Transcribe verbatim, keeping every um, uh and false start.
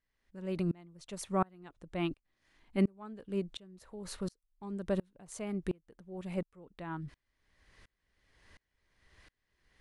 The leading man was just riding up the bank, and the one that led Jim's horse was on the bit of a sand bed that the water had brought down.